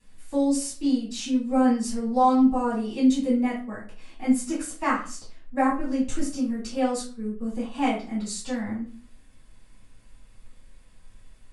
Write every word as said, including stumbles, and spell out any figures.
Full speed, she runs her long body into the network and sticks fast, rapidly twisting her tail screw both ahead and astern.